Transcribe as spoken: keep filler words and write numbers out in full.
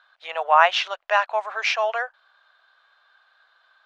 You know why she looked back over her shoulder?